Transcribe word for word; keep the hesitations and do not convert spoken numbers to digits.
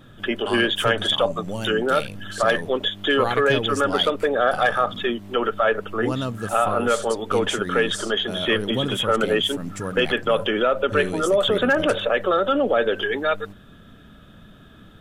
people who is trying to stop them from doing that. So I want to do a parade to remember like, something, I, I have to notify the police, one of the uh, and therefore we'll go to the Praise Commission to see if it needs a determination. They did not do that. They're breaking the law, so it's an endless cycle, and I don't know why they're doing that.